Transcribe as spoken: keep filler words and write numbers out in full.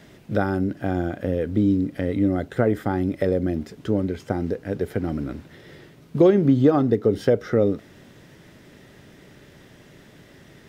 than uh, uh, being uh, you know, a clarifying element to understand the, uh, the phenomenon. Going beyond the conceptual